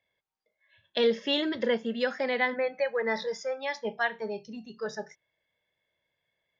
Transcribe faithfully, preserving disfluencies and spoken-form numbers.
El film recibió generalmente buenas reseñas de parte de críticos occidentales.